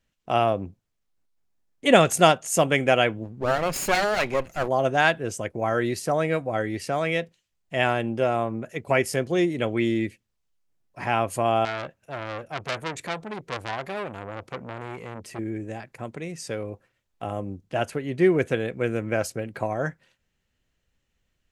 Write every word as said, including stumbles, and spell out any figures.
Um, you know, it's not something that I want to sell. I get a lot of that. It's like, why are you selling it? Why are you selling it? And um, it, quite simply, you know, we have uh, uh, a beverage company, Bravago, and I want to put money into that company. So um, that's what you do with it with an investment car.